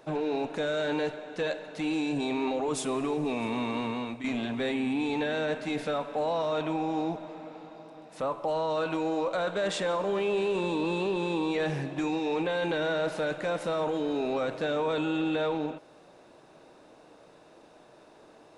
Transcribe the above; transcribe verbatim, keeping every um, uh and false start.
كانت تأتيهم رسلهم بالبينات فقالوا فقالوا أبشر يهدوننا فكفروا وتولوا